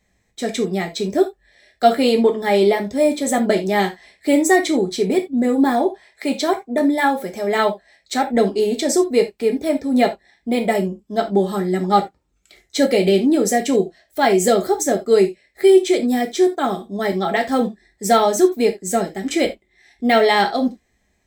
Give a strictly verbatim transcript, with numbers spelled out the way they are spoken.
cho chủ nhà chính thức. Có khi một ngày làm thuê cho dăm bảy nhà, khiến gia chủ chỉ biết mếu máo khi chót đâm lao phải theo lao, chót đồng ý cho giúp việc kiếm thêm thu nhập nên đành ngậm bồ hòn làm ngọt. Chưa kể đến nhiều gia chủ phải dở khóc dở cười khi chuyện nhà chưa tỏ ngoài ngõ đã thông do giúp việc giỏi tám chuyện. Nào là ông